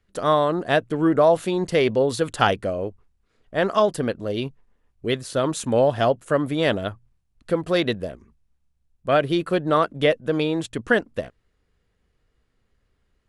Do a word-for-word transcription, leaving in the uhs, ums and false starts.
on at the Rudolphine tables of Tycho, and ultimately, with some small help from Vienna, completed them. But he could not get the means to print them.